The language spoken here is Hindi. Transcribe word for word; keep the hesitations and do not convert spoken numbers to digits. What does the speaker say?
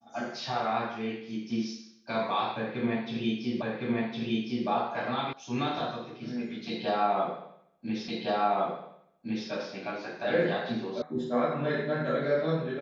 अच्छा रहा जो है कि ये चीज का बात करके मैं एक्चुअली ये चीज बात करना भी सुनना चाहता था कि इसके पीछे क्या निश्चय क्या निष्कर्ष निकल सकता है, अरे क्या चीज हो सकती उस्ताद मैं इतना डर गया था, मुझे